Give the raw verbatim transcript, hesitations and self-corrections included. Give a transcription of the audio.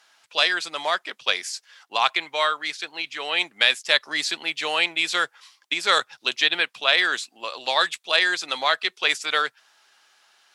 players in the marketplace. Lochinvar recently joined. Meztec recently joined. These are these are legitimate players, l- large players in the marketplace that are